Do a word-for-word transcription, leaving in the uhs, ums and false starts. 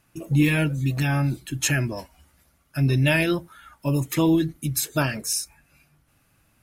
The earth began to tremble, and the Nile overflowed its banks.